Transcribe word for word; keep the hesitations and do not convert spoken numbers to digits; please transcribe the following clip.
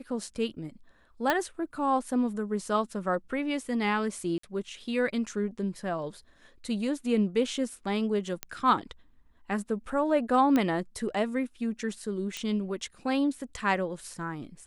statement. Let us recall some of the results of our previous analyses, which here intrude themselves, to use the ambitious language of Kant, as the prolegomena to every future solution which claims the title of science.